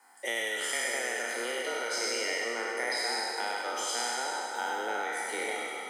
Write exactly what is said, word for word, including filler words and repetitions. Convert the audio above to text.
El tratamiento residía en una caja adosada al lado izquierdo.